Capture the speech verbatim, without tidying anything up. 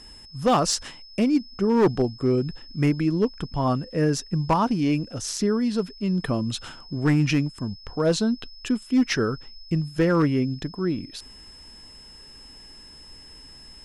Thus, any durable good may be looked upon as embodying a series of incomes ranging from present to future in varying degrees.